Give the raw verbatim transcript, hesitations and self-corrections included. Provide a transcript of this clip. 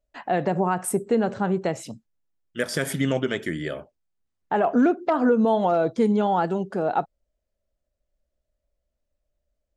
euh, d'avoir accepté notre invitation. Merci infiniment de m'accueillir. Alors, le Parlement euh, kényan a donc euh,